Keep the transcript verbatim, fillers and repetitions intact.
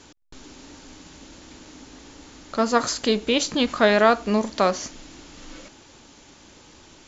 казахские песни кайрат нуртас